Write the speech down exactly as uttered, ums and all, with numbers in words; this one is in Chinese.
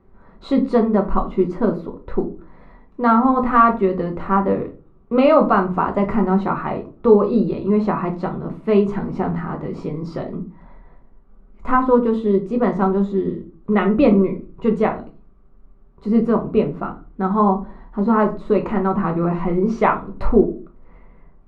是真的跑去厕所吐，然后他觉得他的没有办法再看到小孩多一眼，因为小孩长得非常像他的先生。他说就是基本上就是男变女，就这样，就是这种变法。然后他说他所以看到他就会很想吐。